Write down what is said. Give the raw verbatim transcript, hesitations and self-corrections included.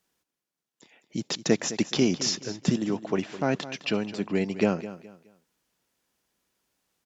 It takes decades until you're qualified to join the Granny Gang.